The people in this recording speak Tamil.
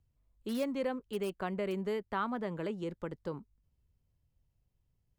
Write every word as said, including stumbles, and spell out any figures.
இயந்திரம் இதைக் கண்டறிந்து தாமதங்களை ஏற்படுத்தும்.